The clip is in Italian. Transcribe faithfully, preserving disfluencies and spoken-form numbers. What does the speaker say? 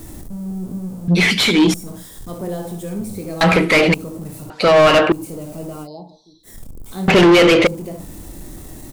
difficilissimo. Ma poi l'altro giorno mi spiegava anche il tecnico come ha fatto la pulizia della caldaia, anche lui ha dei tempi da